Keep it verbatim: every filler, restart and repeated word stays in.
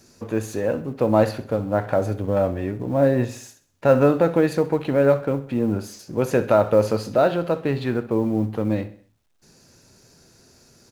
acontecendo, tô mais ficando na casa do meu amigo, mas tá dando pra conhecer um pouquinho melhor Campinas. Você tá pela sua cidade ou tá perdida pelo mundo também?